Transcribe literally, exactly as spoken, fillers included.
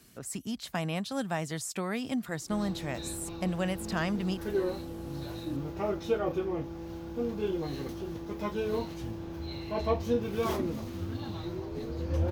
See each financial advisor's story and personal interests. And when it's time to meet... 다음 기회가 되면 흔들기만 그렇지. 부탁해요. 아, 바쁘신데 미안합니다.